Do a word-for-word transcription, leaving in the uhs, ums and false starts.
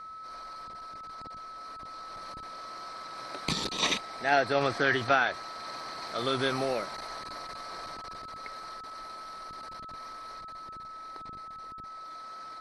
Now it's almost thirty-five. A little bit more.